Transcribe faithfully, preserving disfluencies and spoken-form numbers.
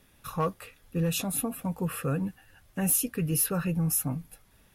Rock de la chanson francophone ainsi que des soirées dansantes.